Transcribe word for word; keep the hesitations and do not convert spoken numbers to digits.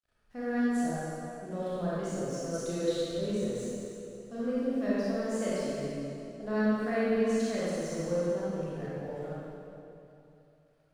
Her answer, "Not my business, must do as she pleases," only confirmed what I said to you, and I am afraid Mia's chances were worth nothing in that quarter.